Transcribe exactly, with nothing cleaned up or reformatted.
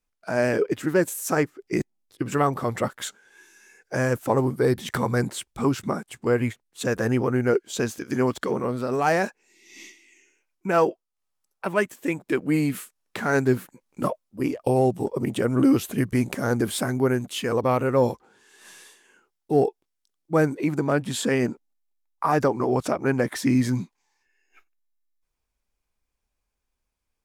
Uh, it's reverted to type. It, it was around contracts. Uh, following Verdi's comments post-match where he said anyone who know, says that they know what's going on is a liar. Now, I'd like to think that we've kind of, not we all, but I mean generally us three being kind of sanguine and chill about it all. But when even the manager's saying, I don't know what's happening next season,